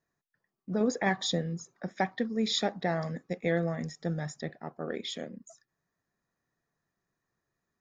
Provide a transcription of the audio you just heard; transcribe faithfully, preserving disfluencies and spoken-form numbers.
Those actions effectively shut down the airline's domestic operations.